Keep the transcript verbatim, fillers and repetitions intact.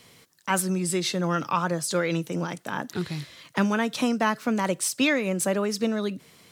as a musician or an artist or anything like that. Okay. And when I came back from that experience, I'd always been really